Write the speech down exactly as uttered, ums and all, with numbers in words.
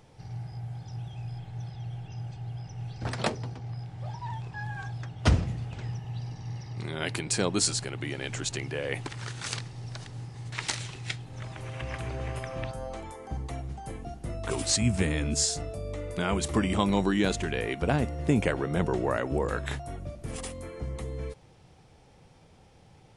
I can tell this is going to be an interesting day. Go see Vince. I was pretty hungover yesterday, but I think I remember where I work.